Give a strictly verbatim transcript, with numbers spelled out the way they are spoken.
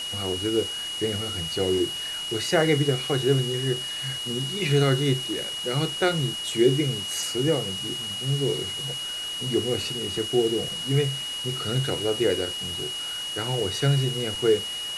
的话，我觉得人也会很焦虑。我下一个比较好奇的问题是，你意识到这一点，然后当你决定辞掉你第一份工作的时候，你有没有心里一些波动？因为你可能找不到第二家工作，然后我相信你也会